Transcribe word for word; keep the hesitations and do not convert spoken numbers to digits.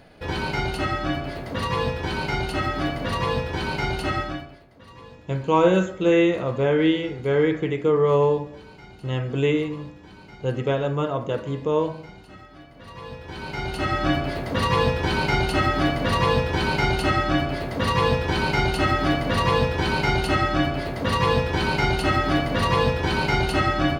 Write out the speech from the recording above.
Employers play a very, very critical role in enabling the development of their people.